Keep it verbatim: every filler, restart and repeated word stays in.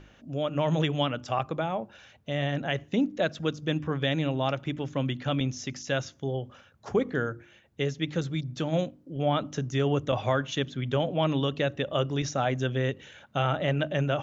want, normally want to talk about. And I think that's what's been preventing a lot of people from becoming successful quicker, is because we don't want to deal with the hardships. We don't want to look at the ugly sides of it. Uh, and, and the